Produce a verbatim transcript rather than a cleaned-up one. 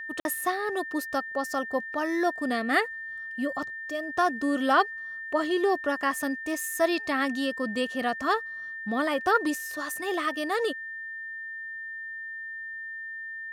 एउटा सानो पुस्तक पसलको पल्लो कुनामा यो अत्यन्त दुर्लभ पहिलो प्रकाशन त्यसरी टाँगिएको देखेर त मलाई त विश्वास नै लागेन नि।